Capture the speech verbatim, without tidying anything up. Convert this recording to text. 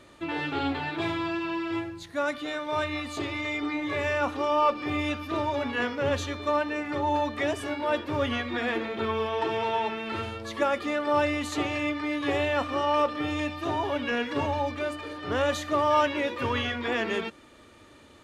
چکا که وای چیم یه ها بیتون مشکان رو قسمت توی من دو چکا که وای چیم یه ها بیتون رو قسمت مشکان توی من